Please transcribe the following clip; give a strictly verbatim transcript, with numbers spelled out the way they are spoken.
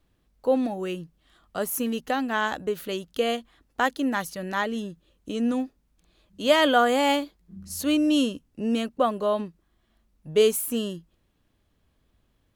Komowei osinlikanga befreike parki nationali inu yeloye swini mienkpongom besi